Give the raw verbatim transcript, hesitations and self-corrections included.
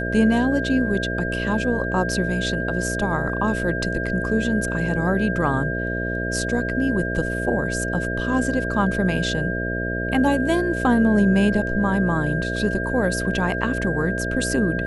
The analogy which a casual observation of a star offered to the conclusions I had already drawn struck me with the force of positive confirmation, and I then finally made up my mind to the course which I afterwards pursued.